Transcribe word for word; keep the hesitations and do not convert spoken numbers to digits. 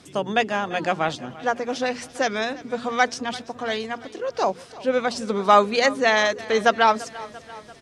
To mega, mega ważne. Dlatego, że chcemy wychowywać nasze pokolenie na patriotów, żeby właśnie zdobywały wiedzę. Tutaj zabrałam